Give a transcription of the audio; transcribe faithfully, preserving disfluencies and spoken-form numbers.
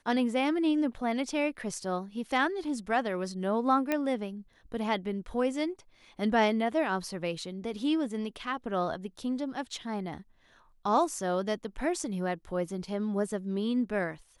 On examining the planetary crystal, he found that his brother was no longer living, but had been poisoned, and by another observation that he was in the capital of the Kingdom of China. Also that the person who had poisoned him was of mean birth.